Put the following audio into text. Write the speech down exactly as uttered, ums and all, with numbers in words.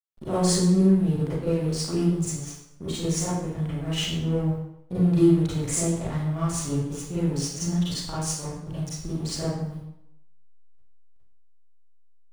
He also enumerated the various grievances which they suffered under Russian rule, in an endeavor to excite the animosity of his hearers as much as possible against Peter's government.